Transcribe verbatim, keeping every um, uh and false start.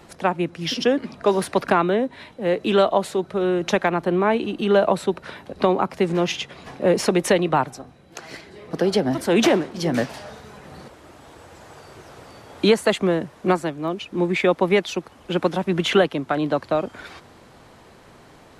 w trawie piszczy, kogo spotkamy, ile osób czeka na ten maj i ile osób tą aktywność sobie ceni bardzo. No to idziemy. No co, idziemy? Idziemy. Jesteśmy na zewnątrz. Mówi się o powietrzu, że potrafi być lekiem, pani doktor.